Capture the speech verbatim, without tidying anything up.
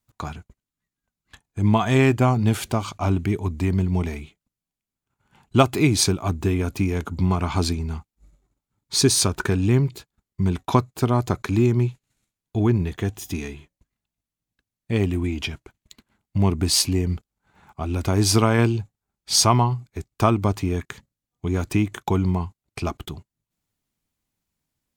فكر. إما قاعدة نفتح قلبي قدام المولاي. لا تقيس القضية تيك بمرة حزينة. سسا تكلمت من الكترة تكليمي والنكت تيي. قالي ويجب مر بسلام الله تا إسرائيل سمع الطلبة تيك ويعطيك كل ما طلبته.